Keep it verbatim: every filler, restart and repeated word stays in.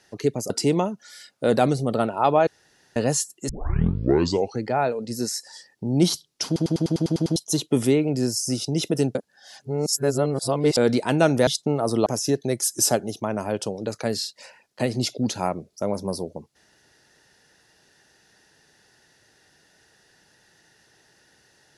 okay, pass auf, Thema, äh, da müssen wir dran arbeiten. Der Rest ist also auch egal. Und dieses nicht sich bewegen, dieses sich nicht mit den die anderen Werten, also passiert nichts, ist halt nicht meine Haltung. Und das kann ich, kann ich nicht gut haben, sagen wir es mal so rum.